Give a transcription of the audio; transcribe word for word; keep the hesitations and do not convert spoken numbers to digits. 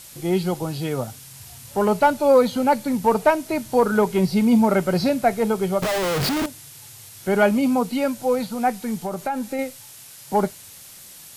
que ello conlleva. Por lo tanto, es un acto importante por lo que en sí mismo representa, que es lo que yo acabo de decir, pero al mismo tiempo es un acto importante porque